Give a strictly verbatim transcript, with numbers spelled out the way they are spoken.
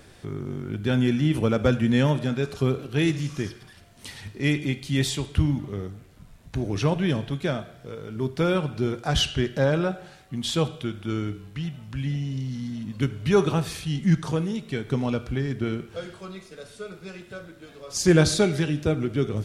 Euh, le dernier livre, La balle du néant, vient d'être réédité. Et, et qui est surtout, euh, pour aujourd'hui en tout cas, euh, l'auteur de H P L, une sorte de, bibli... de biographie uchronique, comment l'appeler de... Uchronique, c'est la seule véritable biographie. C'est la seule véritable biographie.